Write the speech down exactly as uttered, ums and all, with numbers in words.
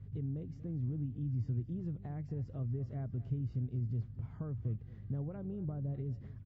it makes things really easy. So the ease of access of this application is just perfect. Now, what I mean by that is